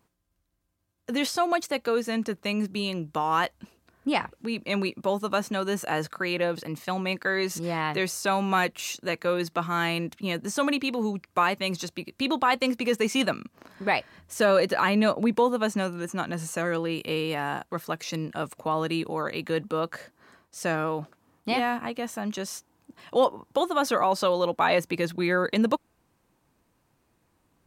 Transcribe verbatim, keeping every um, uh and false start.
there's so much that goes into things being bought. Yeah. We and we both of us know this as creatives and filmmakers. Yeah. There's so much that goes behind, you know, there's so many people who buy things just because people buy things because they see them. Right. So it, I know we both of us know that it's not necessarily a uh, reflection of quality or a good book. So yeah. yeah, I guess I'm just well, both of us are also a little biased because we're in the book